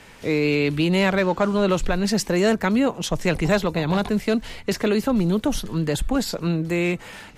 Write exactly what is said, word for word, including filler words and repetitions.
Eh, viene a revocar uno de los planes estrella del cambio social. Quizás lo que llamó la atención es que lo hizo minutos después de